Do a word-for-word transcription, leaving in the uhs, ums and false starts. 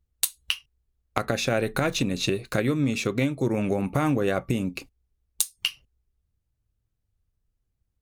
Akashare ka kinekye kari omu maisho g'enkurungo mpango ya pink.